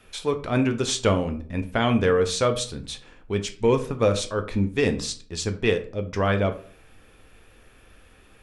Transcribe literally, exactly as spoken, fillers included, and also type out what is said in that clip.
looked under the stone and found there a substance which both of us are convinced is a bit of dried up